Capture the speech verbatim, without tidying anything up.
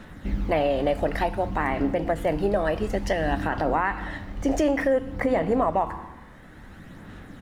ในในคนไข้ทั่วไปมันเป็นเปอร์เซ็นต์ที่น้อยที่จะเจอค่ะแต่ว่าจริงๆคือคืออย่างที่หมอบอก